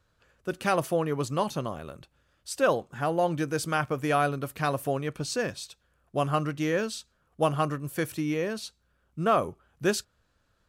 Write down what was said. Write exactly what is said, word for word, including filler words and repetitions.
that California was not an island. Still, how long did this map of the island of California persist? one hundred years? one hundred fifty years? No, this